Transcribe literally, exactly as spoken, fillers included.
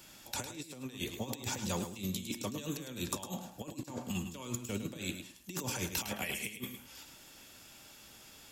睇上嚟我哋係有建議咁樣嘅嚟講，我哋就唔再準備，呢個係太危險。